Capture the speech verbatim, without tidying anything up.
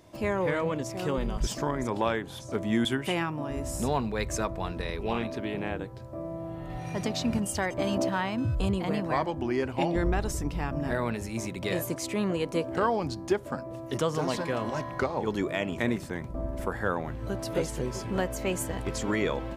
Heroin. Heroin is Heroin. killing us. Destroying the lives of users. Families. No one wakes up one day wanting to be an addict. Addiction can start anytime, anywhere. anywhere. Probably at home. In your medicine cabinet. Heroin is easy to get. It's extremely addictive. Heroin's different. It doesn't, doesn't let go. let go. You'll do anything. Anything for heroin. Let's face it. Let's face it. It's real.